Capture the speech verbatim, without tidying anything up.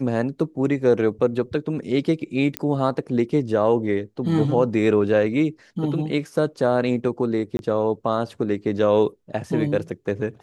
मेहनत तो पूरी कर रहे हो, पर जब तक तुम एक एक ईंट को वहां तक लेके जाओगे तो हम्म हम्म बहुत देर हो जाएगी। तो तुम हम्म एक साथ चार ईंटों को लेके जाओ, पांच को लेके जाओ, ऐसे भी कर हम्म सकते थे।